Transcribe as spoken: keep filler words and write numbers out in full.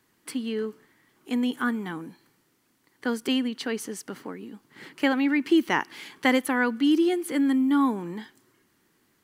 to you in the unknown, those daily choices before you. Okay, let me repeat that. That it's our obedience in the known